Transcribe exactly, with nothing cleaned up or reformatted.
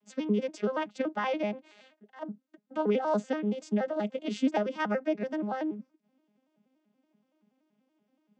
we needed to elect Joe Biden, um, but we also need to know that like the issues that we have are bigger than one.